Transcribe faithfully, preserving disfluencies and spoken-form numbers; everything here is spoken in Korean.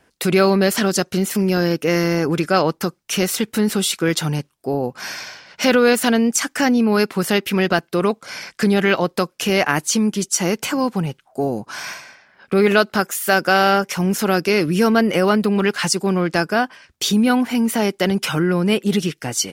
두려움에 사로잡힌 숙녀에게 우리가 어떻게 슬픈 소식을 전했고 해로에 사는 착한 이모의 보살핌을 받도록 그녀를 어떻게 아침 기차에 태워보냈고 로일럿 박사가 경솔하게 위험한 애완동물을 가지고 놀다가 비명 행사했다는 결론에 이르기까지